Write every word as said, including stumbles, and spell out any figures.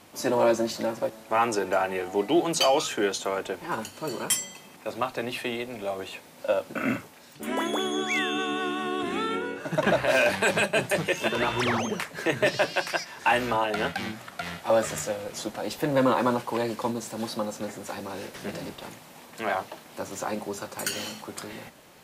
Das ist ja normalerweise nicht die Nase. Wahnsinn, Daniel, wo du uns ausführst heute. Ja, toll, oder? Das macht er nicht für jeden, glaube ich. Äh. Und danach wieder. Einmal, ne? Aber es ist äh, super. Ich finde, wenn man einmal nach Korea gekommen ist, dann muss man das mindestens einmal miterlebt haben. Ja. Das ist ein großer Teil der Kultur hier.